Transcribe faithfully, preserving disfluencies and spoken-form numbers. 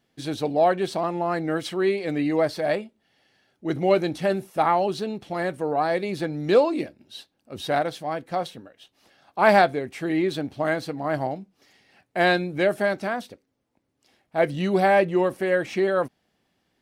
This is the largest online nursery in the U S A, with more than ten thousand plant varieties and millions of satisfied customers. I have their trees and plants at my home, and they're fantastic. Have you had your fair share of